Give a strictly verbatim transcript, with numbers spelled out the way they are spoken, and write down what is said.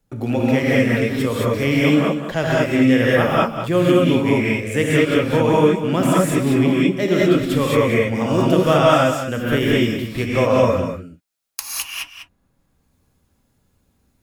Gumokene Jokeyo, Kavadinera, Jolo, Zekebo, Masasui, Edward Choke, Mamutabas, Nape, Pigon.